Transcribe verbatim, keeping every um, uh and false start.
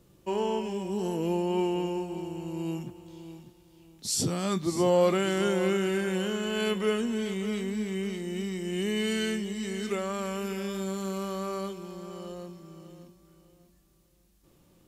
صد باره